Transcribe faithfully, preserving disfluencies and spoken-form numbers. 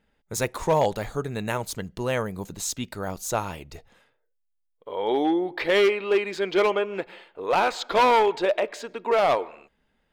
As I crawled, I heard an announcement blaring over the speaker outside. "Okay, ladies and gentlemen, last call to exit the ground."